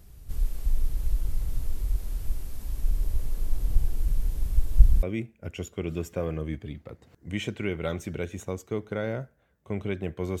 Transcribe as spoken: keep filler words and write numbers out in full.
a čoskoro dostáva nový prípad. Vyšetruje v rámci Bratislavského kraja, konkrétne pozostává